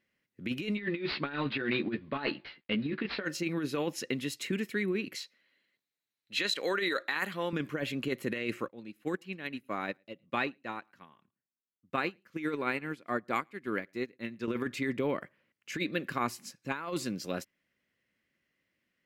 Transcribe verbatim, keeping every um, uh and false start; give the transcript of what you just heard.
Begin your new smile journey with Byte, and you could start seeing results in just two to three weeks. Just order your at-home impression kit today for only fourteen ninety-five at byte dot com. Byte clear liners are doctor-directed and delivered to your door. Treatment costs thousands less.